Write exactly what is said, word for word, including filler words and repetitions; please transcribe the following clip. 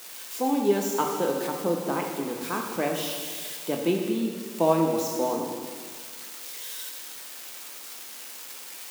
Four years after a couple died in a car crash, their baby boy was born.